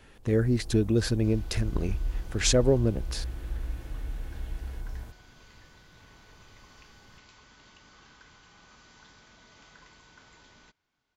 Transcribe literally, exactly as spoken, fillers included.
There he stood listening intently for several minutes.